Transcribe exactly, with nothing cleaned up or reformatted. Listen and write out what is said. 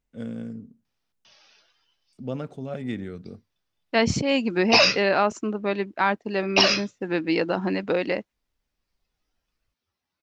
e, bana kolay geliyordu. Ya şey gibi hep e, aslında böyle ertelememizin sebebi ya da hani böyle